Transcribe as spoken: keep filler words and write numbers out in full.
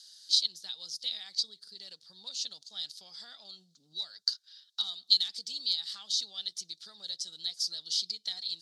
that was there actually created a promotional plan for her own work um, in academia, how she wanted to be promoted to the next level. She did that in